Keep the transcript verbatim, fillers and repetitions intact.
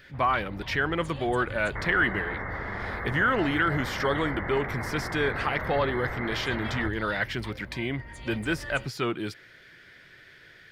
Byam, the chairman of the board at Terryberry. If you're a leader who's struggling to build consistent, high-quality recognition into your interactions with your team, then this episode is